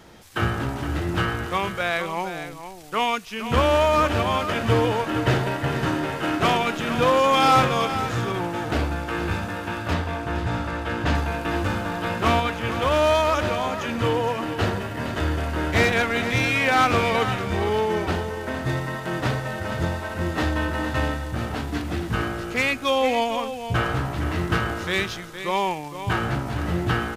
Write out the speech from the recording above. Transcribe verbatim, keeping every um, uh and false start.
Come back home. Don't you know, don't you know, don't you know I love you so? Don't you know, don't you know, every day I love you more. Can't go on, since you've gone.